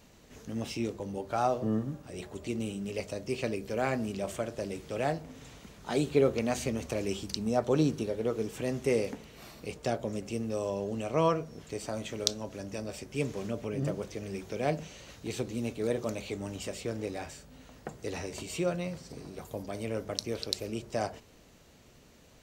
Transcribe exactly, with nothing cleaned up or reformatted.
No hemos sido convocados uh-huh. a discutir ni, ni la estrategia electoral ni la oferta electoral. Ahí creo que nace nuestra legitimidad política. Creo que el Frente está cometiendo un error. Ustedes saben, yo lo vengo planteando hace tiempo, no por esta uh-huh. cuestión electoral, y eso tiene que ver con la hegemonización de las, de las decisiones. Los compañeros del Partido Socialista